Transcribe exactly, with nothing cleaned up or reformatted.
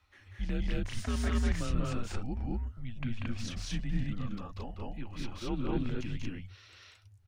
Il habite Saint-Maximin-Lassault, mille deux cents délégué de vingt ans et receveur de l'ordre de la Gris-Gris.